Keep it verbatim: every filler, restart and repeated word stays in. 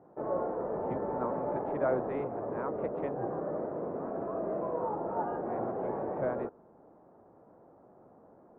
Shooting on for Chidozie, and now Kitchen. And looking to turn it.